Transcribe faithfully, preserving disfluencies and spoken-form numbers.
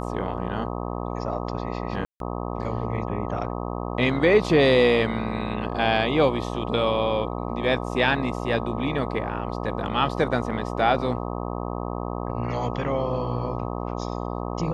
azioni, no? Esatto, sì, sì, sì. Eh. Abbiamo finito in Italia. E invece mh, eh, io ho vissuto diversi anni sia a Dublino che a Amsterdam. Amsterdam sei mai stato? No, però